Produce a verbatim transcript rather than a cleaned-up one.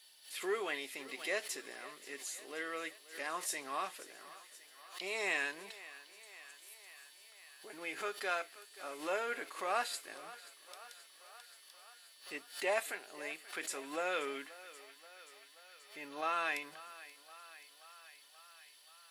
through anything to get to them. It's literally bouncing off of them. And when we hook up a load across them, it definitely puts a load in line